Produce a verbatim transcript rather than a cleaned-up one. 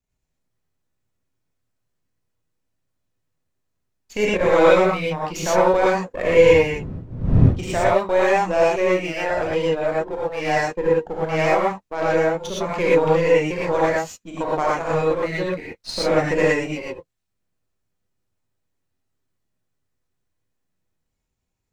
Sí, pero vuelvo a lo mismo. Quizá vos puedas, eh, quizá vos puedas darle dinero a ayudar a tu comunidad, pero tu comunidad va a valorar mucho más que vos le dediques horas y compartas algo con ellos que solamente le des dinero.